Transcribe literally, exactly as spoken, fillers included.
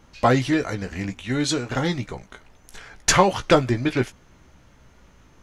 Speichel eine religiöse Reinigung. Taucht dann den Mittelfinger